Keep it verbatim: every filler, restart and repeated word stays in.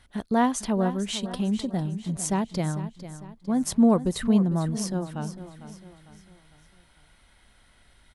At last, however, she came to them and sat down once more between them on the sofa.